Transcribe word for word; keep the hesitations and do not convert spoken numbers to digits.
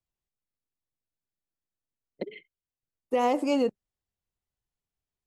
Sabes que yo